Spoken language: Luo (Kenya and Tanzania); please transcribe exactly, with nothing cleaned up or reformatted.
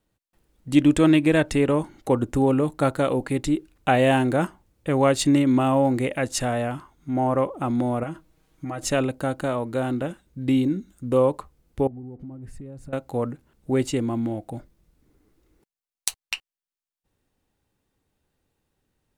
Ji duto nigi ratiro kod thuolo kaka oketi ayanga e wachni maonge achaya moro amora machal kaka oganda, din, dhok, pogruok mag siasa kod weche mamoko.